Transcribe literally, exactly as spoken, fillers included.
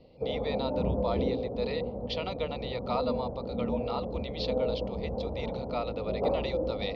ನೀವೇನಾದರೂ ಪಾಳಿಯಲ್ಲಿದ್ದರೆ ಕ್ಷಣಗಣನೆಯ ಕಾಲಮಾಪಕಗಳು ನಾಲ್ಕು ನಿಮಿಷಗಳಷ್ಟು ಹೆಚ್ಚು ದೀರ್ಘಕಾಲದವರೆಗೆ ನಡೆಯುತ್ತವೆ.